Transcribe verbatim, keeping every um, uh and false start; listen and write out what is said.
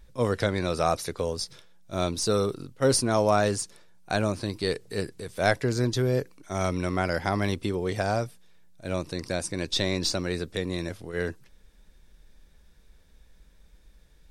overcoming those obstacles. Um, so personnel-wise, I don't think it, it, it factors into it. Um, no matter how many people we have, I don't think that's going to change somebody's opinion if we're